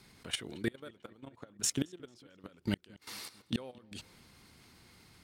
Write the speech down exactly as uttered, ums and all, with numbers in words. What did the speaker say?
person. Det är väldigt, även om de själv beskriver den så är det väldigt mycket jag